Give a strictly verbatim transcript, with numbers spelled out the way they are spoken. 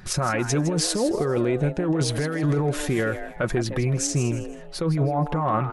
Besides, it was so early that there was very little fear of his being seen, so he walked on,